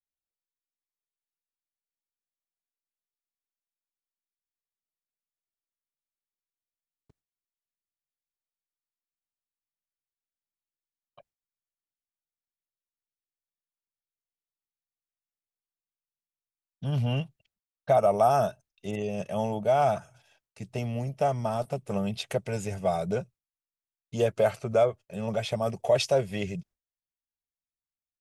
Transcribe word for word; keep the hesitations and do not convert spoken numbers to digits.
Uhum. Cara, lá é, é um lugar que tem muita mata atlântica preservada e é perto da, é um lugar chamado Costa Verde.